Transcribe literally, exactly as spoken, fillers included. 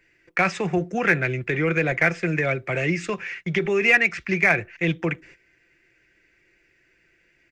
casos ocurren al interior de la cárcel de Valparaíso y que podrían explicar el por